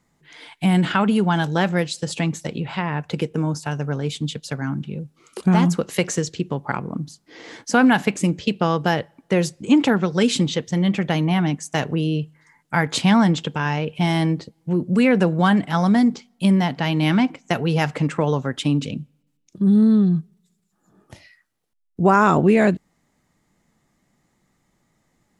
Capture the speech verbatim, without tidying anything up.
And how do you want to leverage the strengths that you have to get the most out of the relationships around you? Oh. That's what fixes people problems. So I'm not fixing people, but there's interrelationships and interdynamics that we are challenged by. And we are the one element in that dynamic that we have control over changing. Mm. Wow. We are